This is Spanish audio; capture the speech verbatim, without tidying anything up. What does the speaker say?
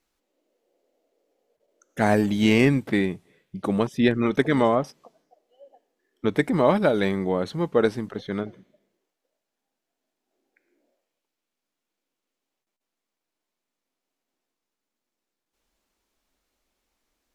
Caliente. ¿Y cómo hacías? ¿No te quemabas? ¿No te quemabas la lengua? Eso me parece impresionante.